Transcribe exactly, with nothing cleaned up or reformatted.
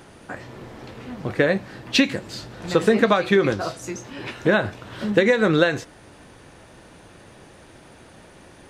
Okay? Chickens. So think about humans. Yeah. They gave them lens.